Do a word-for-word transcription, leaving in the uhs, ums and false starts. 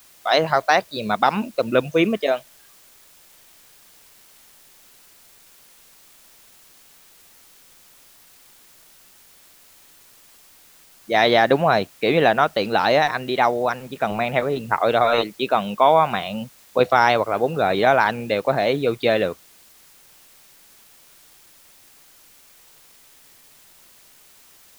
phải thao tác gì mà bấm tùm lum phím hết trơn. Dạ dạ đúng rồi, kiểu như là nó tiện lợi á, anh đi đâu anh chỉ cần mang theo cái điện thoại thôi, chỉ cần có mạng wifi hoặc là bốn G gì đó là anh đều có thể vô chơi được.